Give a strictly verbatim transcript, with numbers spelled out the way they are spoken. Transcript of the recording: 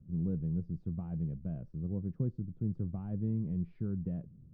living. This is surviving at best. It's like, well, if your choice is between surviving and sure debt